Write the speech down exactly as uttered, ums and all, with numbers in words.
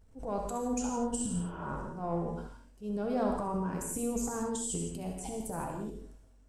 經過東涌船行路，見到有個賣燒番薯嘅車仔。